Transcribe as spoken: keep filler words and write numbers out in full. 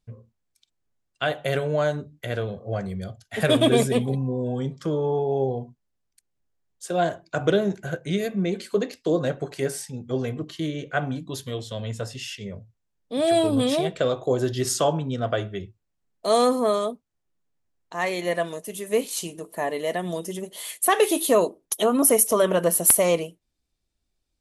Ah, era um, an- era um anime, ó. Era um desenho muito, sei lá, abran... e é meio que conectou, né? Porque assim, eu lembro que amigos meus homens assistiam. Tipo, não tinha Uhum, aquela coisa de só menina vai ver. uhum. Ai, ele era muito divertido, cara. Ele era muito divertido. Sabe o que que eu. Eu não sei se tu lembra dessa série.